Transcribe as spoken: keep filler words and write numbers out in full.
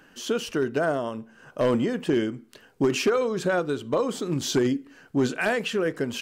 sister down on YouTube, which shows how this bosun seat was actually constructed